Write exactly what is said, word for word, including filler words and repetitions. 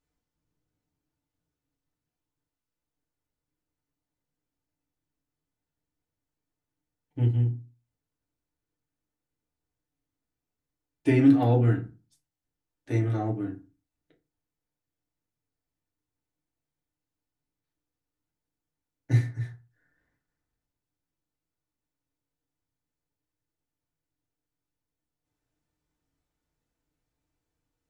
Hı hı. Damon Albarn. Damon Albarn.